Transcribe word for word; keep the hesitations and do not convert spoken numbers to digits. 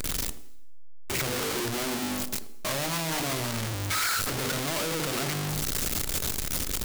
اه ده كان نوع ايه ده كمان؟